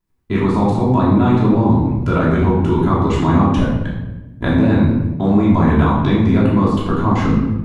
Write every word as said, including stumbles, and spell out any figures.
It was also by night alone that I could hope to accomplish my object, and then only by adopting the utmost precaution.